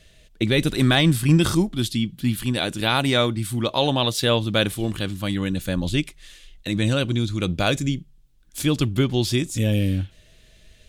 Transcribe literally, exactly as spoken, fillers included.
Ik weet dat in mijn vriendengroep, dus die, die vrienden uit de radio, die voelen allemaal hetzelfde bij de vormgeving van You're in F M als ik. En ik ben heel erg benieuwd hoe dat buiten die filterbubbel zit. Ja, ja, ja.